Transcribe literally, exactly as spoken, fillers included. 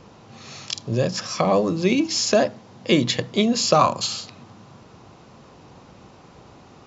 That's how they say it in South.